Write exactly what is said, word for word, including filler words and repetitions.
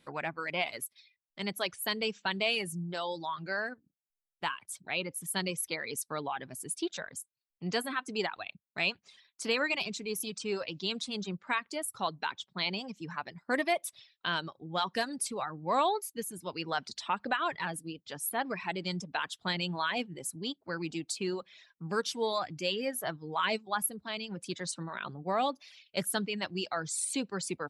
or whatever it is. And it's like Sunday fun day is no longer that, right? It's the Sunday scaries for a lot of us as teachers. And it doesn't have to be that way, right? Today, we're going to introduce you to a game-changing practice called batch planning. If you haven't heard of it, um, welcome to our world. This is what we love to talk about. As we just said, we're headed into Batch Planning Live this week, where we do two virtual days of live lesson planning with teachers from around the world. It's something that we are super, super